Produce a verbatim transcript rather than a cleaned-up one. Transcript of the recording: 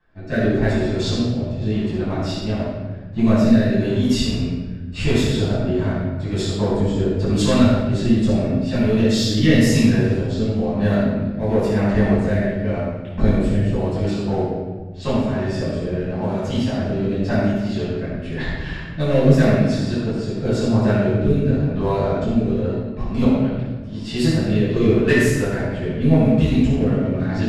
再就开始这个生活，其实也觉得蛮奇妙的。尽管现在这个疫情确实是很厉害，这个时候就是怎么说呢，也是一种像有点实验性的这种生活那样。包括前两天我在那个朋友圈说，这个时候送孩子小学，然后他记下来就有点战地记者的感觉。那么我想此时此刻生活在伦敦的很多呃中国的朋友们，其实肯定也都有类似的感觉，因为我们毕竟中国人，我们还是